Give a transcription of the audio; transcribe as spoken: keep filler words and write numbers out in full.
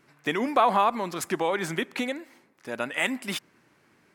den Umbau haben unseres Gebäudes in Wipkingen, der dann endlich